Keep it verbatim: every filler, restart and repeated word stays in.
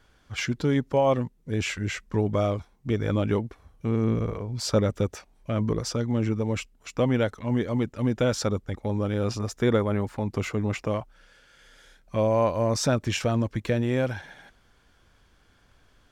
a sütőipar, és, és próbál minél nagyobb ö, szeretet ebből a szegmensből, de most, most aminek, ami, amit, amit el szeretnék mondani, az, az tényleg nagyon fontos, hogy most a, a, a Szent István napi kenyér